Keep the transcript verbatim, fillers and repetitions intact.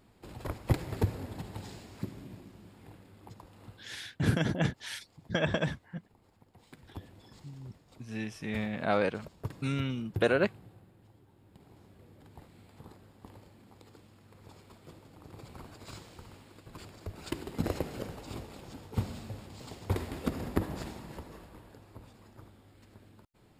Sí, sí, a ver. Mm, pero ahora,